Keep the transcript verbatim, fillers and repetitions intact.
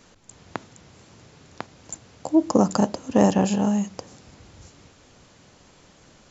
кукла которая рожает